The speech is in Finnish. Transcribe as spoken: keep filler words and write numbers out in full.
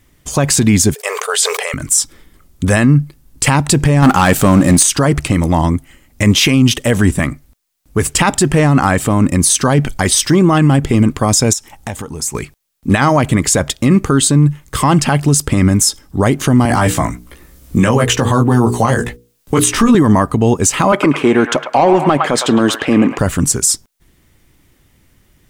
complexities of in-person payments. Then, Tap to Pay on iPhone and Stripe came along and changed everything. With Tap to Pay on iPhone and Stripe, I streamlined my payment process effortlessly. Now I can accept in-person, contactless payments right from my iPhone. No extra hardware required. What's truly remarkable is how I can cater to all of my customers' payment preferences.